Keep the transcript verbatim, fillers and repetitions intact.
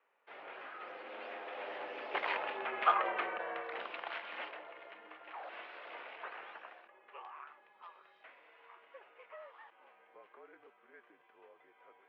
別れのプレゼントをあげたのに